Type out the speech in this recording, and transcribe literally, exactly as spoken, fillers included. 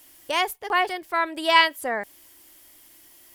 Guess the question from the answer.